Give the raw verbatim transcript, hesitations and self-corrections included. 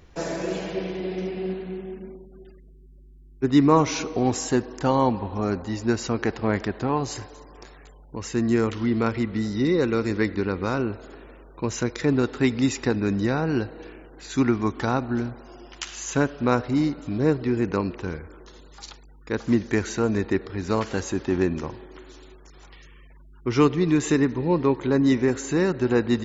Le dimanche onze septembre mille neuf cent quatre-vingt-quatorze, Monseigneur Louis-Marie Billet, alors évêque de Laval, consacrait notre église canoniale sous le vocable « Sainte Marie, Mère du Rédempteur ». quatre mille personnes étaient présentes à cet événement. Aujourd'hui, nous célébrons donc l'anniversaire de la dédicace